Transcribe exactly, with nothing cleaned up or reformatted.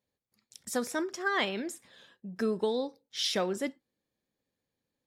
So sometimes Google shows a